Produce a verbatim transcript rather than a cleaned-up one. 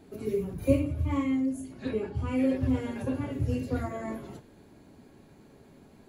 Do they have big pens? Do they have pilot pens? What kind of paper?